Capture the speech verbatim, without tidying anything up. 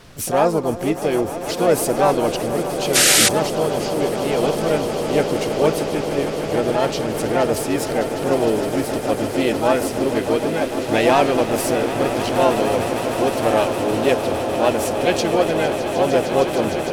S razlogom pitaju što je sa Galdovačkim vrtićem i zašto on još uvijek nije otvoren, iako ću podsjetiti, gradonačelnica grada Siska je prvo u listopadu dvije tisuće dvadeset druge. godine najavila da se vrtić Galdovo otvara u ljeto dvadeset treće. godine, onda je potom